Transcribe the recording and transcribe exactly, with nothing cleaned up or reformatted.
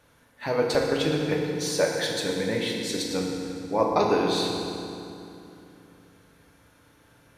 have a temperature-dependent sex determination system, while others